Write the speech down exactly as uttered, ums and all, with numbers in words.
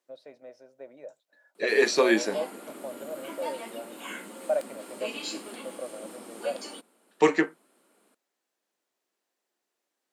unos seis meses de vida. Eso dicen. Para que no tengas problemas de endeudarse. Porque